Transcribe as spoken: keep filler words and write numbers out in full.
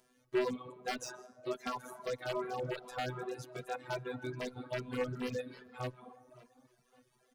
Well, that's, look how, like, I don't know what time it is, but that had to have been like one more minute. How,